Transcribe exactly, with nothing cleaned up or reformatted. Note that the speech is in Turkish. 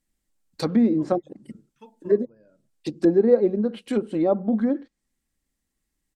Tabii insan Çok kitleleri, fazla yani. kitleleri elinde tutuyorsun. Ya bugün